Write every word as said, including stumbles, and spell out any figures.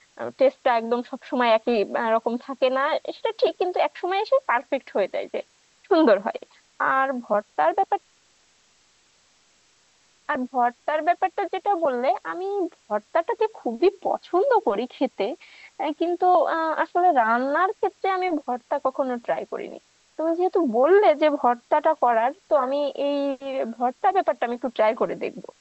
টেস্টটা একদম সবসময় একই আহ, রকম থাকে না, সেটা ঠিক, কিন্তু এক সময় এসে পারফেক্ট হয়ে যায়, যে সুন্দর হয়। আর ভর্তার ব্যাপার আর ভর্তার ব্যাপারটা যেটা বললে, আমি ভর্তাটাকে খুবই পছন্দ করি খেতে, আহ, কিন্তু আহ, আসলে রান্নার ক্ষেত্রে আমি ভর্তা কখনো ট্রাই করিনি। তুমি যেহেতু বললে যে ভর্তাটা করার, তো আমি এই ভর্তা ব্যাপারটা আমি একটু ট্রাই করে দেখবো।